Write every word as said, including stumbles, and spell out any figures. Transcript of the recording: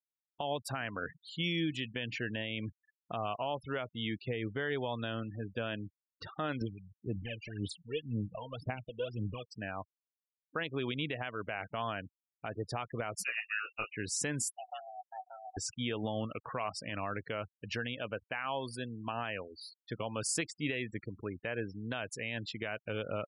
all-timer, huge adventure name uh, all throughout the U K, very well known, has done tons of adventures, written almost half a dozen books now. Frankly, we need to have her back on uh, to talk about adventures since the ski alone across Antarctica. A journey of a thousand miles. Took almost sixty days to complete. That is nuts. And she got a, a,